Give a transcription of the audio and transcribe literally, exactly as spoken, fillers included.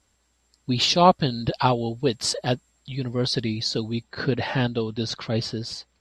We sharpened our wits at university so we could handle this crisis.